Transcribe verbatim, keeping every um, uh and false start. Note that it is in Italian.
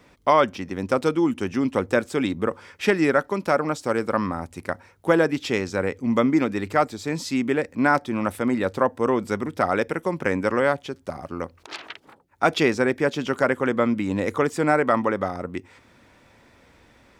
Oggi, diventato adulto e giunto al terzo libro, sceglie di raccontare una storia drammatica, quella di Cesare, un bambino delicato e sensibile, nato in una famiglia troppo rozza e brutale per comprenderlo e accettarlo. A Cesare piace giocare con le bambine e collezionare bambole Barbie.